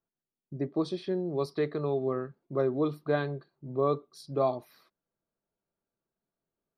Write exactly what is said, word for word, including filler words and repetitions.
The position was taken over by Wolfgang Bergsdorf.